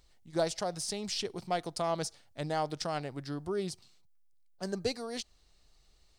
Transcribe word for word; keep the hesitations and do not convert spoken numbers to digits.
You guys tried the same shit with Michael Thomas, and now they're trying it with Drew Brees. And the bigger issue